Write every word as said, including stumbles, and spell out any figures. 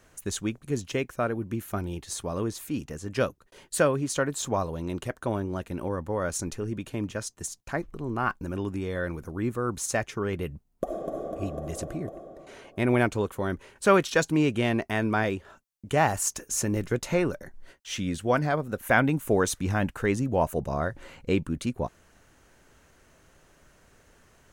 this week because Jake thought it would be funny to swallow his feet as a joke. So he started swallowing and kept going like an Ouroboros until he became just this tight little knot in the middle of the air, and with a reverb-saturated he disappeared. Anna went out to look for him. So it's just me again and my guest, Sinidra Taylor. She's one half of the founding force behind Crazy Waffle Bar, a boutique waffle.